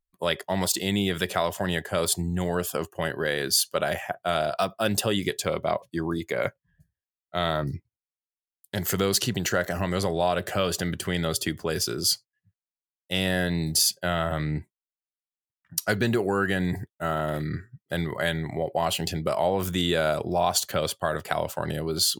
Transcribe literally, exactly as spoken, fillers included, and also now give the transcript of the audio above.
like almost any of the California coast north of Point Reyes, but I uh, up until you get to about Eureka. Um, and for those keeping track at home, there's a lot of coast in between those two places. And um, I've been to Oregon um, and and Washington, but all of the uh, Lost Coast part of California was